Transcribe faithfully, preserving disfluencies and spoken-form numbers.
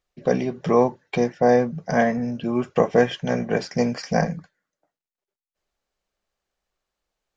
They typically broke kayfabe and used professional wrestling slang.